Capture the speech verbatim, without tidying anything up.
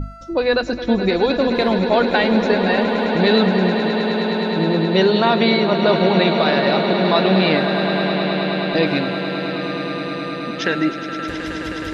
वगैरह से छूट गए। वही तो मैं कह रहा हूँ, बहुत टाइम से मैं मिल मिलना भी मतलब हो नहीं पाया है, आपको तो मालूम ही है है कि नहीं। चलिए।